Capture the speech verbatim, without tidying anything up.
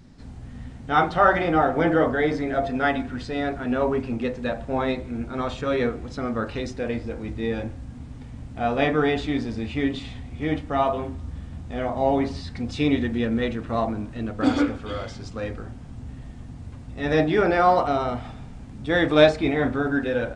Now I'm targeting our windrow grazing up to ninety percent. I know we can get to that point, and, and I'll show you some of our case studies that we did. Uh, labor issues is a huge, huge problem, and it'll always continue to be a major problem in, in Nebraska for us, is labor. And then U N L, uh, Jerry Valesky and Aaron Berger did a,